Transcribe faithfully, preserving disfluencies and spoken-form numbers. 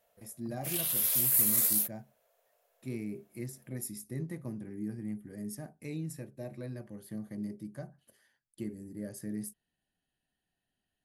aislar la porción genética que es resistente contra el virus de la influenza e insertarla en la porción genética que vendría a ser este